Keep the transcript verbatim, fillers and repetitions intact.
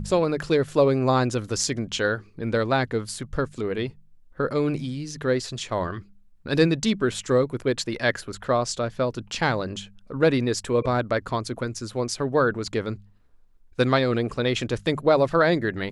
saw in the clear flowing lines of the signature, in their lack of superfluity, her own ease, grace, and charm. And in the deeper stroke with which the X was crossed, I felt a challenge, a readiness to abide by consequences once her word was given. Then my own inclination to think well of her angered me.